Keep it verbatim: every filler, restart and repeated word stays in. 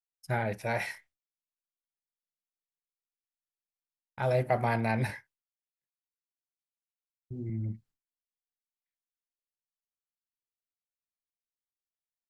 ใช่ใช่อะไรประมาณนั้นอืม